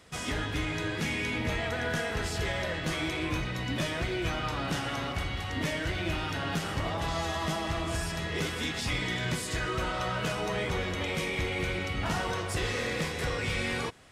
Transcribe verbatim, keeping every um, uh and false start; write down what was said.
Your beauty never ever scared me, Mariana, Mariana Cross. If you choose to run away with me, I will tickle you.